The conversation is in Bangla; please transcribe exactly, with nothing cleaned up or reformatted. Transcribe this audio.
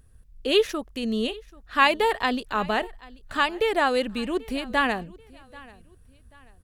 এই শক্তি নিয়ে হায়দার আলী আবার খান্ডে রাওয়ের বিরুদ্ধে দাঁড়ান।